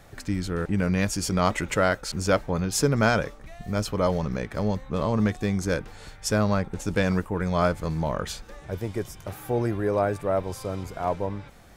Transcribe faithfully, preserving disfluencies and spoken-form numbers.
These are, you know, Nancy Sinatra tracks, Zeppelin. It's cinematic, and that's what I want to make. I want I want to make things that sound like it's the band recording live on Mars. I think it's a fully realized Rival Sons album.